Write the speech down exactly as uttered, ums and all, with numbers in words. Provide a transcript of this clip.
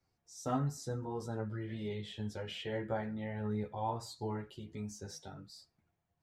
Some symbols and abbreviations are shared by nearly all score-keeping systems.